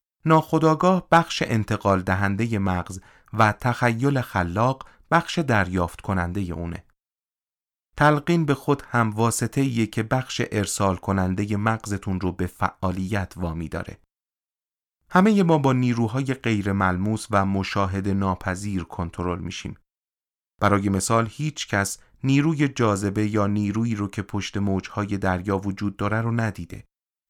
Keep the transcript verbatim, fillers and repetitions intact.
ناخودآگاه بخش انتقال دهنده مغز و تخیل خلاق بخش دریافت کننده اونه. تلقین به خود هم واسطه‌ایه که بخش ارسال کننده مغزتون رو به فعالیت وامی داره. همه ما با نیروهای غیر ملموس و مشاهده ناپذیر کنترل میشیم. برای مثال هیچ کس نیروی جاذبه یا نیرویی رو که پشت موجهای دریا وجود داره رو ندیده.